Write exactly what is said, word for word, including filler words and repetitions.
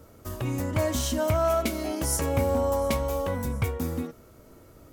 You dey show me so.